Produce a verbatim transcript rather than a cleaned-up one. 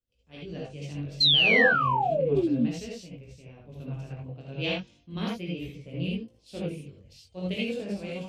ayudas ya se han presentado en los últimos tres meses en que se ha puesto en marcha la convocatoria, más de diecisiete mil solicitudes. Con ello se desarrollamos